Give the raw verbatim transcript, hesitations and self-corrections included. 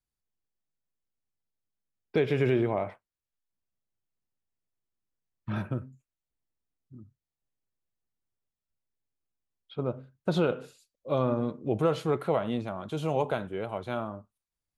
对，这就这句话。是的，但是，呃，我不知道是不是刻板印象啊，就是我感觉好像，